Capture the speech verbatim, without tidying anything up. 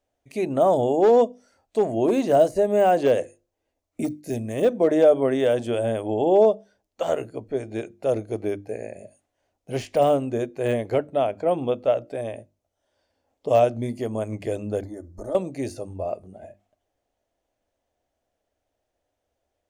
کہ نہ ہو تو وہی جھانسے میں آ جائے. اتنے بڑھیا بڑھیا جو ہیں وہ ترک پہ دے ترک دیتے ہیں، درشٹان دیتے ہیں، گھٹنا کرم بتاتے ہیں. تو آدمی کے من کے اندر یہ برہم کی سمبھاونا ہے.